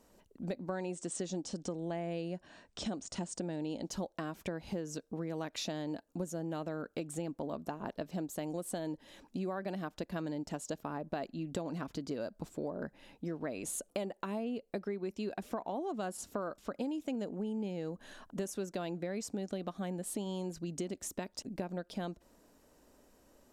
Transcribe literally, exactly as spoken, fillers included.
McBurney's decision to delay Kemp's testimony until after his reelection was another example of that, of him saying, listen, you are going to have to come in and testify, but you don't have to do it before your race. And I agree with you. For all of us, for, for anything that we knew, this was going very smoothly behind the scenes. We did expect Governor Kemp